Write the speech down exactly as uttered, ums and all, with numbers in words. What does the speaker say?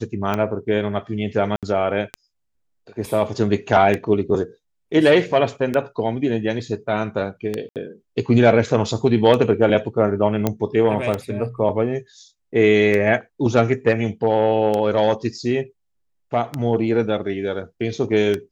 settimana perché non ha più niente da mangiare, perché stava facendo dei calcoli, così. E lei fa la stand-up comedy negli anni settanta, che, e quindi l'arrestano un sacco di volte perché all'epoca le donne non potevano eh fare beh, stand-up comedy, e eh, usa anche temi un po' erotici, fa morire dal ridere. Penso che